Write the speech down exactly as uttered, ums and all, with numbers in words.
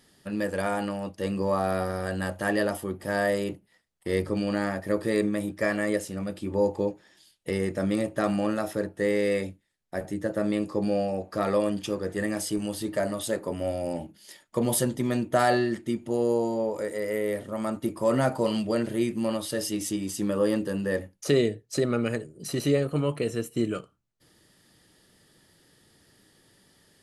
al Medrano, tengo a Natalia Lafourcade, que es como una, creo que es mexicana ella, si no me equivoco. Eh, también está Mon Laferte, artistas también como Caloncho, que tienen así música, no sé, como, como sentimental, tipo eh, eh, romanticona, con buen ritmo, no sé si, si, si me doy a entender. Sí, sí, me imagino. Sí, siguen como que ese estilo.